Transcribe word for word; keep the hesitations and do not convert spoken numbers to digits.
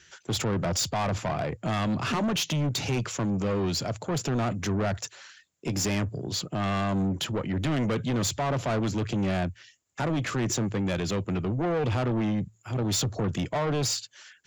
the story about Spotify. Um, how much do you take from those? Of course, they're not direct examples um, to what you're doing, but you know, Spotify was looking at how do we create something that is open to the world? How do we how do we support the artist?